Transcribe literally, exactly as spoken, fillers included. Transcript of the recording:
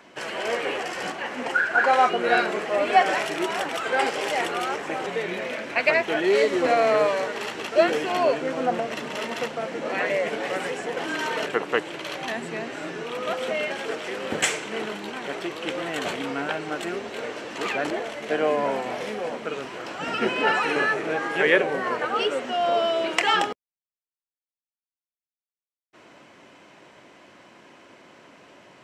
Agak eso. Perfecto. Gracias. ¿Caché que tiene la misma al Mateo? Dale, pero... Perdón. Javier. ¡Listo!